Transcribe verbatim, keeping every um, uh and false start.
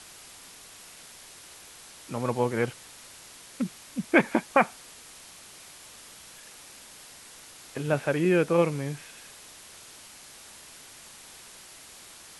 No me lo puedo creer. El Lazarillo de Tormes.